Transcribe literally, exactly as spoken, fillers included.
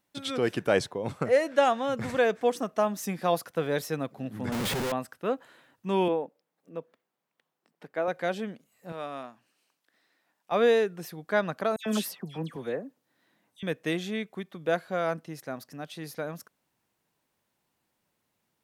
че то е китайско. Е, да, ма добре, почна там синхауската версия на кунг-фу, на шотландската, но, но така да кажем, а... абе, да си го кажем накрая, имаше си бунтове и метежи, които бяха антиислямски. Значи ислямска